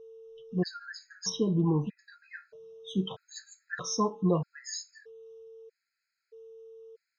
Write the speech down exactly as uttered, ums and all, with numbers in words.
Le ciel du mont Victoria se trouve sur son versant nord-ouest.